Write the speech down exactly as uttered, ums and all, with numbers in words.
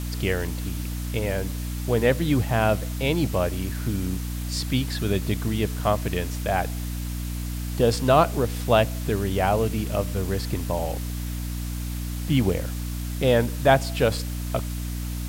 It's guaranteed. And whenever you have anybody who speaks with a degree of confidence that does not reflect the reality of the risk involved, beware. And that's just a